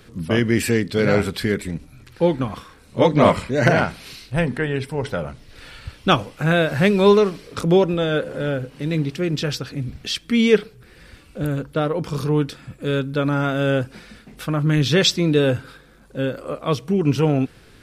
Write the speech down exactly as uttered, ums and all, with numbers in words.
B B C twintig veertien. Ja. Ook nog. Ook, Ook nog, nog. Ja. ja. Henk, kun je je eens voorstellen? Nou, uh, Henk Mulder, geboren uh, in negentien tweeënzestig in Spier. Uh, daar opgegroeid. Uh, daarna uh, vanaf mijn zestiende uh, als boerenzoon